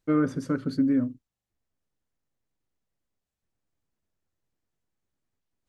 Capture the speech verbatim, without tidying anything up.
Ouais, ouais, c'est ça, il faut s'aider, hein.